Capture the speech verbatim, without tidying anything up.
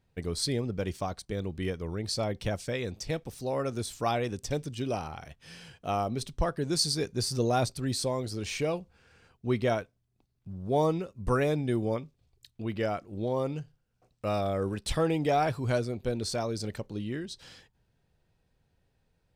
And go see them. The Betty Fox Band will be at the Ringside Cafe in Tampa, Florida this Friday, the tenth of July. Uh, Mister Parker, this is it. This is the last three songs of the show. We got one brand new one. We got one uh, returning guy who hasn't been to Sally's in a couple of years.